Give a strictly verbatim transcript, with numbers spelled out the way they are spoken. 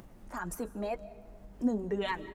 สามสิบเม็ดหนึ่งเดือน